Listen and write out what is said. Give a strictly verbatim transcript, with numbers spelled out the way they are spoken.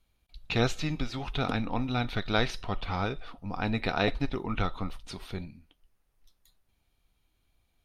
Kerstin besuchte ein Online-Vergleichsportal, um eine geeignete Unterkunft zu finden.